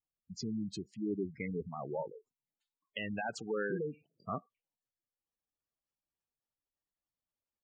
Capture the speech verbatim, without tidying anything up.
continue to fuel this game with my wallet. And that's where, huh?